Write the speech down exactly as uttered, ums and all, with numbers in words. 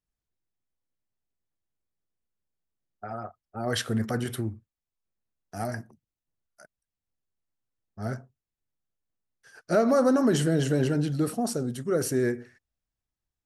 Ah, ah ouais, je connais pas du tout. Ah ouais, ouais. Euh, moi, bah non, mais je viens, je viens, je viens d'Île-de-France, ça, mais du coup, là, c'est.